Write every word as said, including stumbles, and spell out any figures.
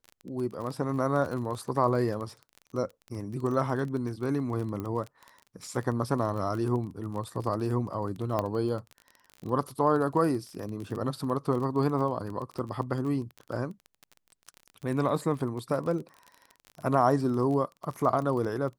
ويبقى مثلا انا المواصلات عليا مثلا. لا يعني دي كلها حاجات بالنسبه لي مهمه، اللي هو السكن مثلا على عليهم، المواصلات عليهم، او يدوني عربيه. المرتب طبعا يبقى كويس، يعني مش هيبقى نفس المرتب اللي باخده هنا طبعا، يبقى اكتر بحبه حلوين، فاهم؟ لان انا اصلا في المستقبل انا عايز اللي هو اطلع انا والعيله